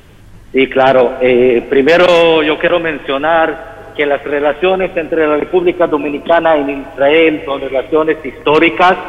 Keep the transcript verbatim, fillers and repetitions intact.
Sí, claro. Eh, primero yo quiero mencionar que las relaciones entre la República Dominicana y Israel son relaciones históricas.